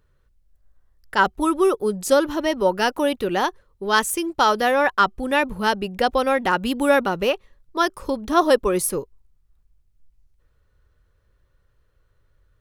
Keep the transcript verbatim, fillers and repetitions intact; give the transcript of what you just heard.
কাপোৰবোৰ উজ্জ্বলভাৱে বগা কৰি তোলা ৱাশ্বিং পাউডাৰৰ আপোনাৰ ভুৱা বিজ্ঞাপনৰ দাবীবোৰৰ বাবে মই ক্ষুব্ধ হৈ পৰিছোঁ।